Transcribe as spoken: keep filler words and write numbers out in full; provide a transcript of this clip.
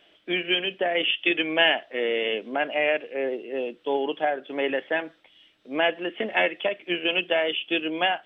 üzünü dəyişdirmə, e, mən əgər e, doğru tərcümə eləsəm, məclisin erkək üzünü dəyişdirmə